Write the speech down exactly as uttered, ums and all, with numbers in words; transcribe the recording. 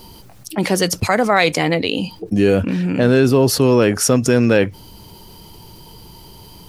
because it's part of our identity. Yeah. Mm-hmm. And there's also like something that